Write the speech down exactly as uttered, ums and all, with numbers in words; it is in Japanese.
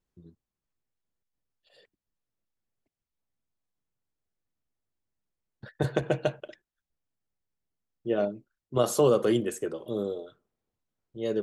うん。いや、まあそうだといいんですけど。うん。いや、で